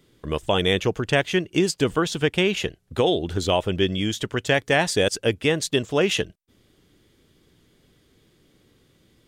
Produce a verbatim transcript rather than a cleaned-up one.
form of financial protection is diversification. Gold has often been used to protect assets against inflation.